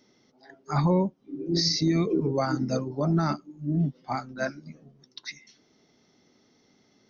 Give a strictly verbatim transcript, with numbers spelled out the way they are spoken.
Aho siyo rubanda rubona, nk'umupagani ugutwi.